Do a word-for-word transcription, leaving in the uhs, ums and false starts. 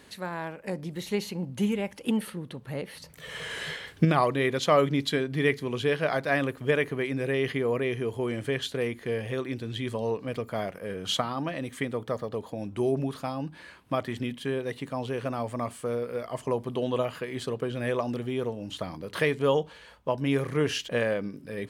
waar uh, die beslissing direct invloed op heeft? Nou nee, dat zou ik niet uh, direct willen zeggen. Uiteindelijk werken we in de regio, regio Gooi- en Vechtstreek, uh, heel intensief al met elkaar uh, samen. En ik vind ook dat dat ook gewoon door moet gaan. Maar het is niet uh, dat je kan zeggen, nou vanaf uh, afgelopen donderdag is er opeens een hele andere wereld ontstaan. Dat geeft wel wat meer rust. Uh, ik